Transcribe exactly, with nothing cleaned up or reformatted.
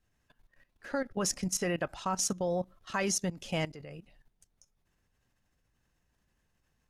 Kurt was considered a possible Heisman candidate.